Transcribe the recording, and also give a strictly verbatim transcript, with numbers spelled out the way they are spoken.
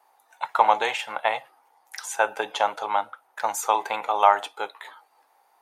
"Accommodation, eh?" said the gentleman, consulting a large book.